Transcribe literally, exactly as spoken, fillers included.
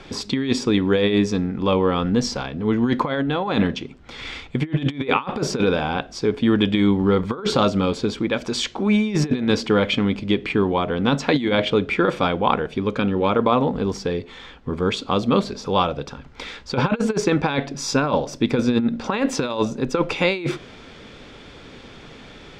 mysteriously raise and lower on this side. It would require no energy. If you were to do the opposite of that, so if you were to do reverse osmosis, we'd have to squeeze it in this direction, we could get pure water. And that's how you actually purify water. If you look on your water bottle, it'll say reverse osmosis a lot of the time. So how does this impact cells? Because in plant cells, it's okay